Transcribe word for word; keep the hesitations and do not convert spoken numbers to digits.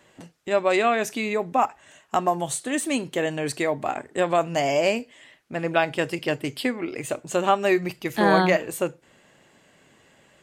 Jag bara, ja jag ska ju jobba. Han bara, måste du sminka dig när du ska jobba? Jag bara, nej. Men ibland kan jag tycka att det är kul liksom. Så att han har ju mycket frågor. Uh. Så att...